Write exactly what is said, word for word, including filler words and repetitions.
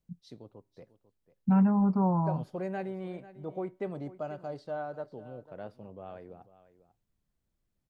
仕事って。なるほしかもど。それなりにどこ行っても立派な会社だと思うから、その場合は。